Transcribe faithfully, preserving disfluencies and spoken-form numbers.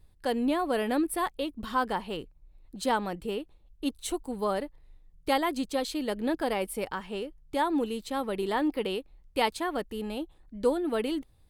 कन्या वर्णमचा एक भाग आहे, ज्यामध्ये इच्छुक वर त्याला जिच्याशी लग्न करायचे आहे त्या मुलीच्या वडिलांकडे त्याच्या वतीने दोन वडील